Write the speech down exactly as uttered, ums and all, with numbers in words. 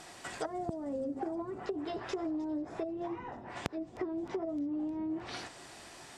By the way, if you want to get to another city, just come to the man